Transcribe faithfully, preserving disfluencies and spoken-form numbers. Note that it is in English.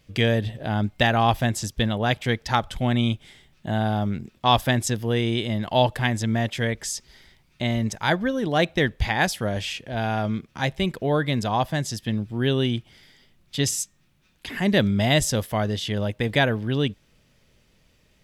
good. Um, that offense has been electric, top twenty um, offensively in all kinds of metrics. And I really like their pass rush. Um, I think Oregon's offense has been really just kind of meh so far this year. Like they've got a really